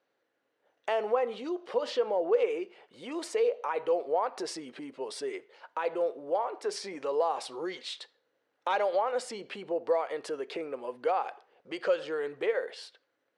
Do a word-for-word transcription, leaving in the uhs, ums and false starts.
And when you push them away, you say, I don't want to see people saved. I don't want to see the lost reached. I don't want to see people brought into the kingdom of God, because you're embarrassed.